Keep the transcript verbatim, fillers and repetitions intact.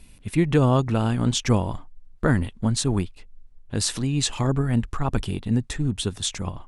If your dog lie on straw, burn it once a week, as fleas harbor and propagate in the tubes of the straw.